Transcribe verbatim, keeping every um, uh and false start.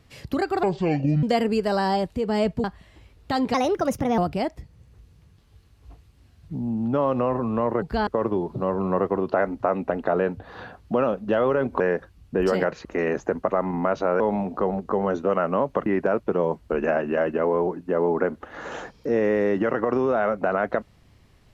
Tu recordes algun derbi de la teva època tan calent com es preveu aquest? No, no, no recordo, no, no recordo tan, tan, tan calent. Bueno, ja veurem que de Joan sí. Garcia, que estem parlant massa de com, com, com es dona, no?, per aquí i tal, però, però ja, ja, ja, ho, ja ho veurem. Eh, jo recordo d'anar al camp